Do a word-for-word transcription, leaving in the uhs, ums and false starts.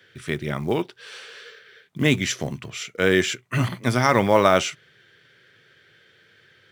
periférián volt, mégis fontos. És ez a három vallás